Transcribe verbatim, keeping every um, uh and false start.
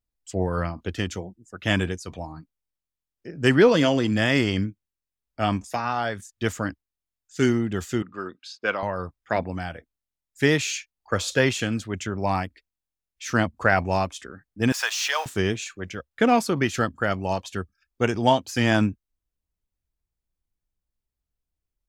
for uh, potential for candidates applying. They really only name um, five different food or food groups that are problematic: fish, crustaceans, which are like shrimp, crab, lobster. Then it says shellfish, which are, could also be shrimp, crab, lobster, but it lumps in